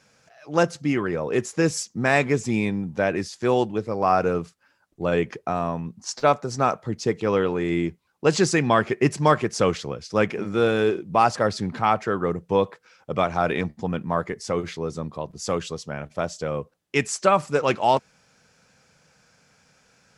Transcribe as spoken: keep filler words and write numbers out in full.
let's be real. It's this magazine that is filled with a lot of like um, stuff that's not particularly, let's just say market, it's market socialist. Like the Bhaskar Sonkatra wrote a book about how to implement market socialism called the Socialist Manifesto. It's stuff that like all